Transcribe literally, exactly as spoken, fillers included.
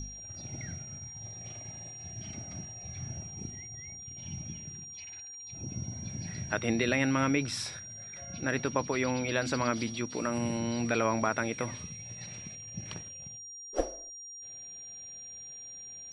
At hindi lang yan mga migs, narito pa po yung ilan sa mga video po ng dalawang batang ito.